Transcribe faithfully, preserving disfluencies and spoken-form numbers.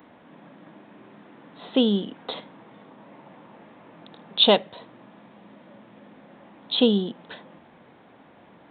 seat, chip, cheap,